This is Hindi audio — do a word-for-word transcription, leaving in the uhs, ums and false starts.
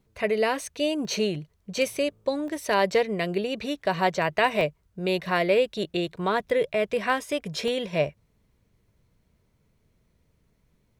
थडलास्केन झील, जिसे पुंग साजर नंगली भी कहा जाता है, मेघालय की एकमात्र ऐतिहासिक झील है।